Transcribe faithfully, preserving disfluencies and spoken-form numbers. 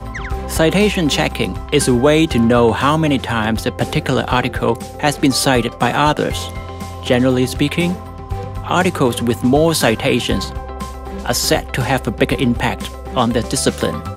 Citation checking is a way to know how many times a particular article has been cited by others. Generally speaking, articles with more citations are said to have a bigger impact on their discipline.